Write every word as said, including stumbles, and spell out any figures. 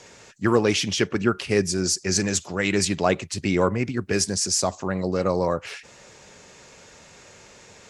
your relationship with your kids is, isn't as great as you'd like it to be, or maybe your business is suffering a little, or